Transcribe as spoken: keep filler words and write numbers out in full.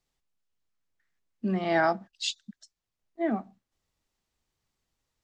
Naja, stimmt. Ja.